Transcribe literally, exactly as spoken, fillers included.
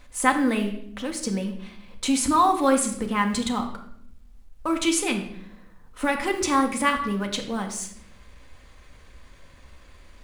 Suddenly, close to me, two small voices began to talk, or to sing, for I couldn't tell exactly which it was.